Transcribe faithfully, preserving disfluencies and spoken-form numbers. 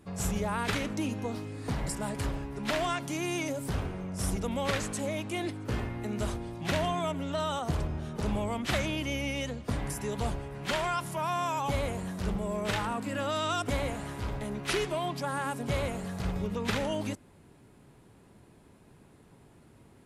See, I get deeper. It's like the more I give, see, the more it's taken, and the more I'm loved, the more I'm hated. Still, the more I fall, yeah, the more I'll get up, yeah, and keep on driving, yeah, when the road gets